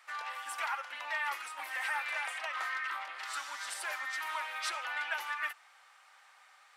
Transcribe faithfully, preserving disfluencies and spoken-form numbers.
It's gotta be now, cause we can have past late. So what you say, but you ain't showing me nothing if